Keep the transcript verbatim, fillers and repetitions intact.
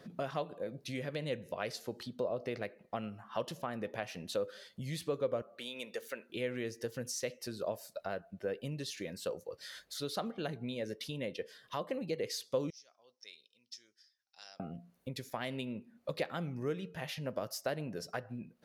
uh, how uh, do you have any advice for people out there, like on how to find their passion? So you spoke about being in different areas, different sectors of uh, the industry and so forth. So somebody like me as a teenager, how can we get exposure out there into um, into finding, okay, I'm really passionate about studying this. I